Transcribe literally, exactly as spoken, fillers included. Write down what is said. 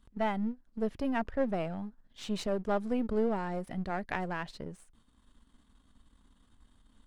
Then, lifting up her veil, she showed lovely blue eyes and dark eyelashes.